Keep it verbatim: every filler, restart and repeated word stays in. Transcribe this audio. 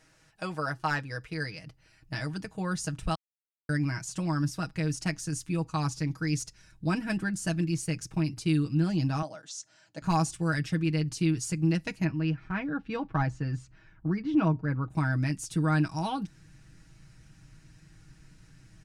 over a five-year period. Now, over the course of twelve during that storm, SWEPCO's Texas fuel cost increased one hundred seventy-six point two million dollars. The costs were attributed to significantly higher fuel prices, regional grid requirements to run all